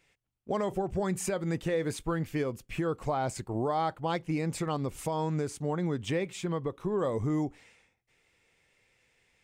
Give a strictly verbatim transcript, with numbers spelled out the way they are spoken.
one oh four point seven The Cave is Springfield's pure classic rock. Mike, the intern, on the phone this morning with Jake Shimabukuro, who